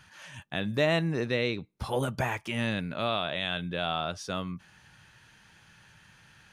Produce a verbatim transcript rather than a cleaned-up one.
And then they pull it back in, uh, and uh, some